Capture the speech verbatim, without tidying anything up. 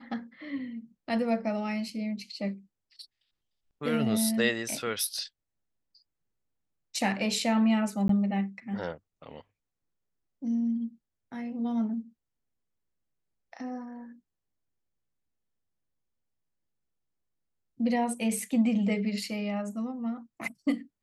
Hadi bakalım aynı şey mi çıkacak? Buyurunuz. Ee, Ladies first. eşyamı yazmadım, bir dakika. Ha, tamam. Hmm, ay bulamadım. Ee, biraz eski dilde bir şey yazdım ama